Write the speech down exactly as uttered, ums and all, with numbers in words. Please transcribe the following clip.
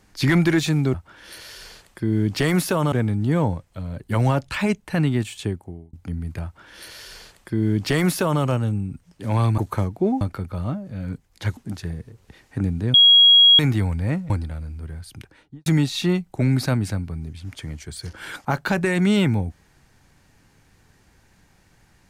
지금 들으신 노래 그 제임스 어너라는요 어, 영화 타이타닉의 주제곡입니다. 그 제임스 어너라는 영화 음악곡하고 작가가 어, 작곡 이제 했는데요. 샌디온의 원이라는 노래였습니다. 이수미 씨 공삼이삼 번님 신청해 주셨어요. 아카데미 뭐